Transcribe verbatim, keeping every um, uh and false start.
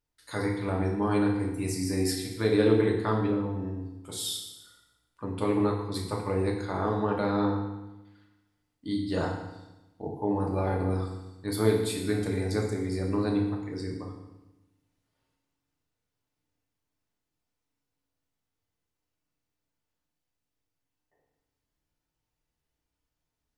casi que la misma vaina que el dieciséis, que creería yo que le cambia, un, pues pronto alguna cosita por ahí de cámara y ya, poco más la verdad. Eso del chip de inteligencia artificial no sé ni para qué sirva.